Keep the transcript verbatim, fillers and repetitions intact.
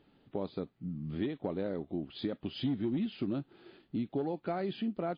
possa ver qual é, se é possível isso, né? E colocar isso em prática.